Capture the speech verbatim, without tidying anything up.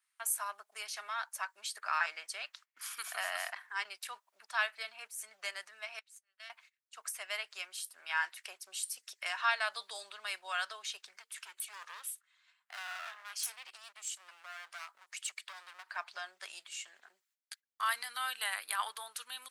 sağlıklı yaşama takmıştık ailecek. ee, hani çok bu tariflerin hepsini denedim ve hepsini de çok severek yemiştim, yani tüketmiştik. Ee, hala da dondurmayı bu arada o şekilde tüketiyoruz. Ee, şeyleri iyi düşündüm bu arada. Bu küçük dondurma kaplarını da iyi düşündüm. Aynen öyle. Ya o dondurmayı